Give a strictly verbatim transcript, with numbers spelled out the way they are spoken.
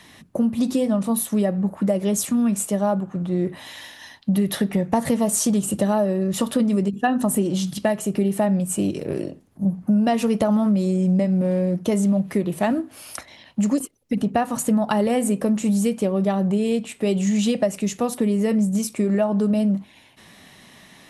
compliqué dans le sens où il y a beaucoup d'agressions, et cetera, beaucoup de, de trucs euh, pas très faciles, et cetera, euh, surtout au niveau des femmes. Enfin, c'est, je dis pas que c'est que les femmes, mais c'est euh, majoritairement, mais même euh, quasiment que les femmes. Du coup, c'est que t'es pas forcément à l'aise et comme tu disais, t'es regardé, tu peux être jugé parce que je pense que les hommes ils se disent que leur domaine